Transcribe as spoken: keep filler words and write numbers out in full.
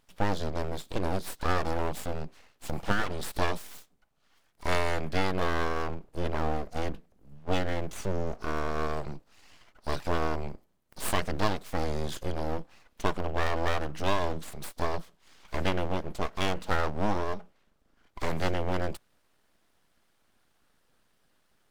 supposedly them was, you know, it started off from some party stuff, and then, um, you know, it went into, um, like, um, psychedelic phase, you know, talking about a lot of drugs and stuff, and then it went into anti-war, and then it went into